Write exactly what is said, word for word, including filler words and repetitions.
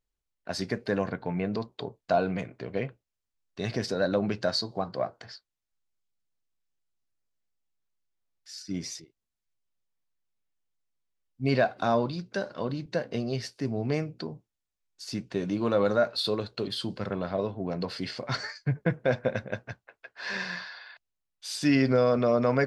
Así que te lo recomiendo totalmente, ¿ok? Tienes que darle un vistazo cuanto antes. Sí, sí. Mira, ahorita, ahorita en este momento, si te digo la verdad, solo estoy súper relajado jugando FIFA. Sí, no, no, no me